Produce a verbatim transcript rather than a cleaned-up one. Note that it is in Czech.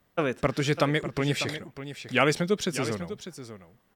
Protože tam je úplně všechno. Dělali jsme to před sezónou.